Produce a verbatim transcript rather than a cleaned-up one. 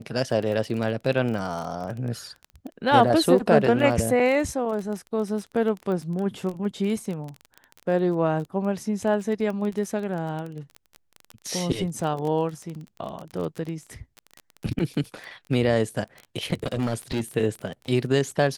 que la sal era así mala, pero no, no es No, el pues de azúcar pronto es el mala. exceso, esas cosas, pero pues mucho, muchísimo. Pero igual, comer sin sal sería muy desagradable, como Sí. sin sabor, sin... Oh, todo triste. Mira esta, es más triste esta. Ir descalzo